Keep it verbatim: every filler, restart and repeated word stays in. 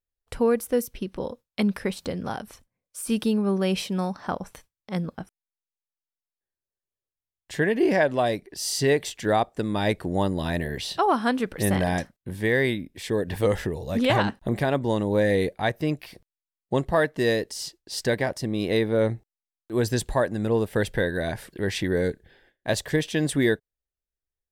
towards those people and Christian love, seeking relational health and love. Trinity had like six drop the mic one-liners. Oh, one hundred percent. In that very short devotional. Like, yeah. I'm, I'm kind of blown away. I think one part that stuck out to me, Ava, was this part in the middle of the first paragraph where she wrote, as Christians, we are